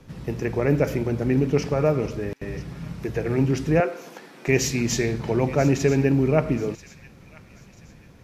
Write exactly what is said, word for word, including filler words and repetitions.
entre cuarenta y cincuenta mil metros cuadrados de, de terreno industrial, que si se colocan y se venden muy rápido